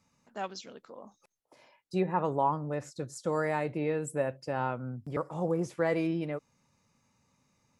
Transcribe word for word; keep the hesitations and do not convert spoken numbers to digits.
that was really cool. Do you have a long list of story ideas that um, you're always ready, you know?